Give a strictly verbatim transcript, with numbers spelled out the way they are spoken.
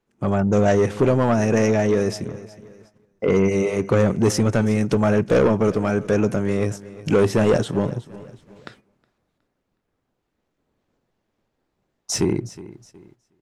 Mamando gallo, es pura mamadera de gallo, decimos. Eh, coge- decimos también tomar el pelo, bueno, pero tomar el pelo también es, lo dicen allá, supongo. Sí.